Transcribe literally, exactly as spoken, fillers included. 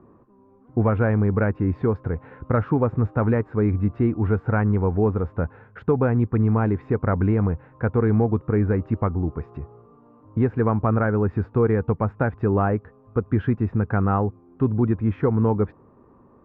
Уважаемые братья и сестры, прошу вас наставлять своих детей уже с раннего возраста, чтобы они понимали все проблемы, которые могут произойти по глупости. Если вам понравилась история, то поставьте лайк, подпишитесь на канал, тут будет еще много всего.